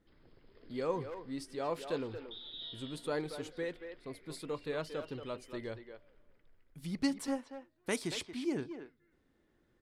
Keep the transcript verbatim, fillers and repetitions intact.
Yo, wie ist die Aufstellung? Wieso bist du eigentlich so spät? Sonst bist du doch der Erste auf dem Platz, Digga. Wie bitte? Welches Spiel?